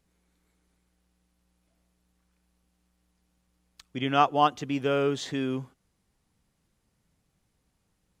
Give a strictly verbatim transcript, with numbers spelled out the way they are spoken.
We do not want to be those who